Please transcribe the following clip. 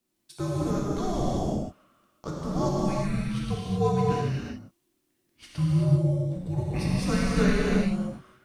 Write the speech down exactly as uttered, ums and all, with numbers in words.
人だと、あとはこういう人コアみたいな、人の心を支えたい